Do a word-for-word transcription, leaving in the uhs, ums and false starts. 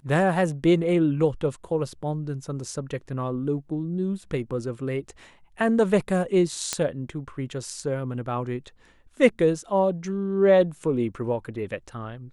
There has been a lot of correspondence on the subject in our local newspapers of late, and the vicar is certain to preach a sermon about it. Vicars are dreadfully provocative at times.